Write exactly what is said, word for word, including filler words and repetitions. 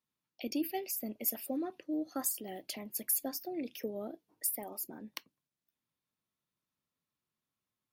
Eddie Felsen is a former pool hustler turned successful liquor salesman.